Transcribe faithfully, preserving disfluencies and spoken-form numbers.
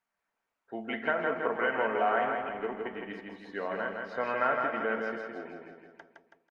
Pubblicando il problema online in gruppi di discussione sono nati diversi spunti.